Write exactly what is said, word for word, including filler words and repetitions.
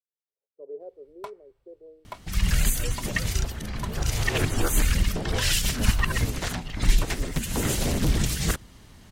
So on behalf of me, my siblings...